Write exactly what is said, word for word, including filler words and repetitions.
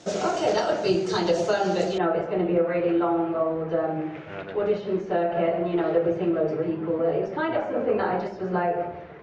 Okay, that would be kind of fun, but you know, it's going to be a really long old um, audition circuit, and you know, there'll be seeing loads of people. It was kind of something that I just was like,